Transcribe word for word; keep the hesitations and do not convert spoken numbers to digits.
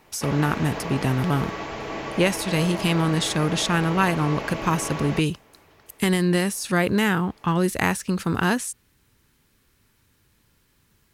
so not meant to be done alone. Yesterday, he came on this show to shine a light on what could possibly be. And in this, right now, all he's asking from us